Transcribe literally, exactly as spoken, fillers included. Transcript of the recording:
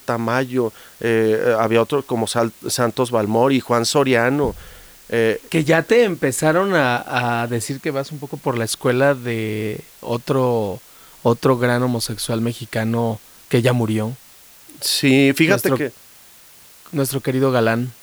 Tamayo, eh, había otros como Sal, Santos Balmori, Juan Soriano. Eh, que ya te empezaron a, a decir que vas un poco por la escuela de otro, otro gran homosexual mexicano que ya murió. Sí, fíjate nuestro, que... Nuestro querido Galán.